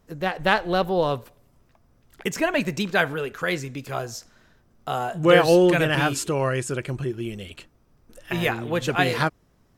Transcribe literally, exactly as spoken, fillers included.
that that level of it's going to make the deep dive really crazy because uh, we're all going to have stories that are completely unique. And yeah, which I have